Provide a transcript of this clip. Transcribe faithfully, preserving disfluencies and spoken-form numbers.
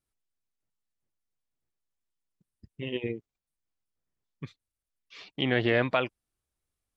Y, y nos lleven para